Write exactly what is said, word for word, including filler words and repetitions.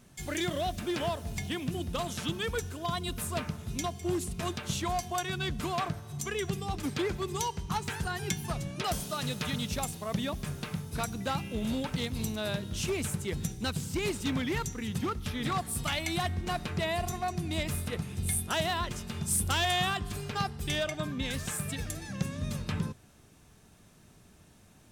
Природный лорд, ему должны мы кланяться, но пусть он чопорен и горд, бревном бревном останется. Настанет день и час пробьет, когда уму и э, чести на всей земле придет черед стоять на первом месте. Стоять, стоять на первом месте.